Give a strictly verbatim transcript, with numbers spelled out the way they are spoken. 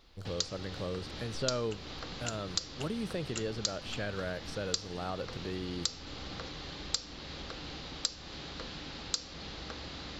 Close. I've been close. And so, um, what do you think it is about Shadrax that has allowed it to be